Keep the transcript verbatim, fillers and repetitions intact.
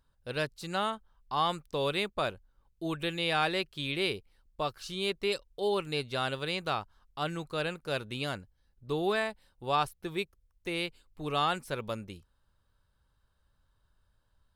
रचनां आमतौरें पर उड्डने आह्‌ले कीड़े, पक्षियें ते होरनें जानवरें दा अनुकरण करदियां न, दोऐ वास्तविक ते पुराण सरबंधी।